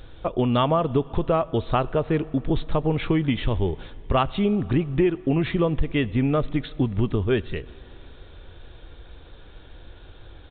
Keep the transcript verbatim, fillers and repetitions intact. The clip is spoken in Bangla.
ও নামার দক্ষতা ও সার্কাসের উপস্থাপন শৈলী সহ প্রাচীন গ্রিকদের অনুশীলন থেকে জিমন্যাস্টিক্স উদ্ভূত হয়েছে।